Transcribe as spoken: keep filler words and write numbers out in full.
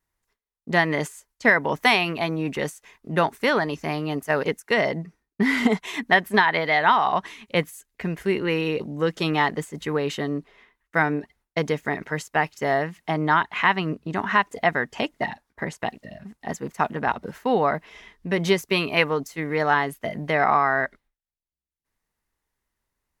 done this terrible thing and you just don't feel anything and so it's good. That's not it at all. It's completely looking at the situation from a different perspective and not having, you don't have to ever take that perspective, as we've talked about before, but just being able to realize that there are